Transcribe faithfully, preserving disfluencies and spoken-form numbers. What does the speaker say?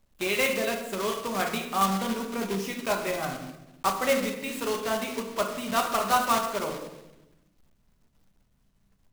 ਕਿਹੜੇ ਜਲਦ ਸਰੋਤ ਤੁਹਾਡੀ ਆਮਦਨ ਨੂੰ ਪ੍ਰਦੂਸ਼ਿਤ ਕਰਦੇ ਹਨ? ਆਪਣੇ ਵਿੱਤੀ ਸਰੋਤਾਂ ਦੀ ਉਤਪੱਤੀ ਦਾ ਪਰਦਾਫਾਸ਼ ਕਰੋ।